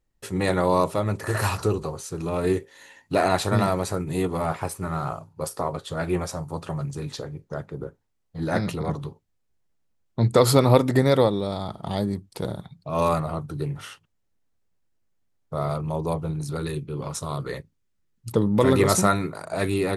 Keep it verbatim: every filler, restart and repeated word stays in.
في المية لو هو فاهم انت كده كده هترضى، بس اللي هو ايه، لا انا عشان انا امم. مثلا ايه بقى حاسس ان انا بستعبط شويه، اجي مثلا فتره ما انزلش، اجي بتاع كده. الاكل امم. برضو. انت اصلا هارد جينير ولا عادي بتاع؟ اه انا هارد جيمر، فالموضوع بالنسبه لي بيبقى صعب يعني. انت بتبلك فاجي اصلا؟ مثلا اجي